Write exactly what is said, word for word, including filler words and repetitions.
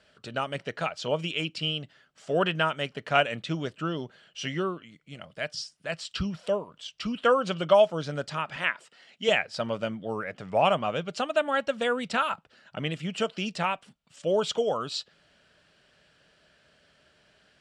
did not make the cut. So of the eighteen, four did not make the cut and two withdrew. So you're, you know, that's that's two thirds, two thirds of the golfers in the top half. Yeah, some of them were at the bottom of it, but some of them were at the very top. I mean, if you took the top four scores,